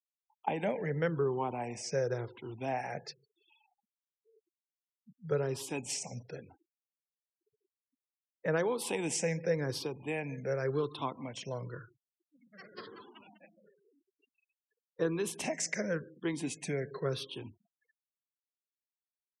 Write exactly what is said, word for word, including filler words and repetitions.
I don't remember what I said after that, but I said something. And I won't say the same thing I said then, but I will talk much longer. And this text kind of brings us to a question.